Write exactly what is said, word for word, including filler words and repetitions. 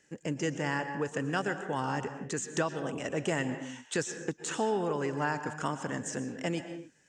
and did that with another quad, just doubling it. Again, just a totally lack of confidence in any